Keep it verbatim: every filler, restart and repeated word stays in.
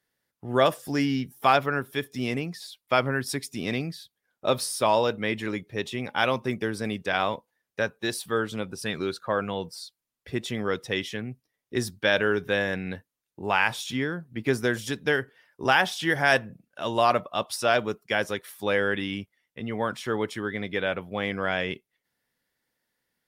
roughly five hundred fifty innings, five hundred sixty innings of solid major league pitching. I don't think there's any doubt that this version of the Saint Louis Cardinals pitching rotation is better than last year, because there's just there last year had a lot of upside with guys like Flaherty, and you weren't sure what you were going to get out of Wainwright.